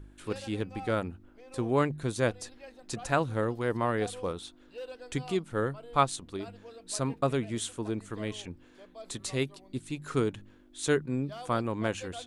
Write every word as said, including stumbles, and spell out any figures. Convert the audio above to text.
what he had begun, to warn Cosette, to tell her where Marius was, to give her, possibly, some other useful information, to take, if he could, certain final measures.